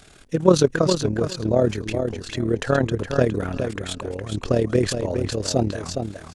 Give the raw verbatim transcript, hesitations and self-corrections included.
It was a custom with the larger pupils to return to the playground after school and play baseball until sundown.